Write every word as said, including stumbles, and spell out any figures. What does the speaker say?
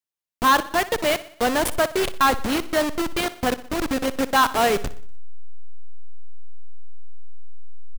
झारखंड में वनस्पति आ जीव जंतु के भरपूर विविधता अछि।